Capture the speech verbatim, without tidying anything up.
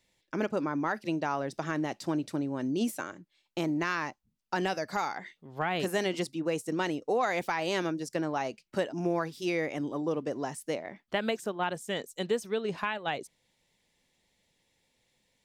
I'm going to put my marketing dollars behind that twenty twenty-one Nissan and not another car. Right. Because then it'd just be wasted money. Or if I am, I'm just going to like put more here and a little bit less there. That makes a lot of sense. And this really highlights